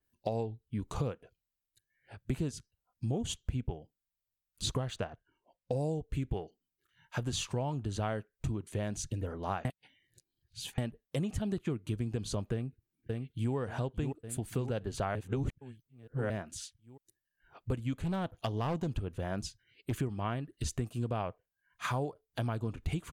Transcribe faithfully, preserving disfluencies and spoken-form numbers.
all you could. Because most people, scratch that, all people have this strong desire to advance in their life. And anytime that you're giving them something, you are helping fulfill that desire to advance. But you cannot allow them to advance if your mind is thinking about, how am I going to take